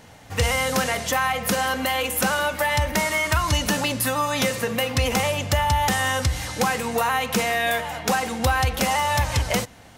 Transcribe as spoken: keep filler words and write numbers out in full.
Then when I tried to make some friends, man, it only took me two years to make me hate them. Why do I care? Why do I care? If